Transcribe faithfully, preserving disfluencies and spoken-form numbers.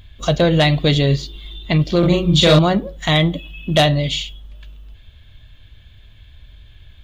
other languages, including German and Danish.